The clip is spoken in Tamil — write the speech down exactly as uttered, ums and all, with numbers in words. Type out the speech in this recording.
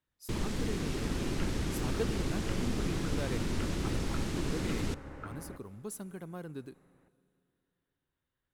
சாக்கடையில இறங்கி சகதியெல்லாம் கிளீன் பண்ணிட்டு இருந்தாரே, அத பார்த்த உடனே மனசுக்கு ரொம்ப சங்கடமா இருந்தது.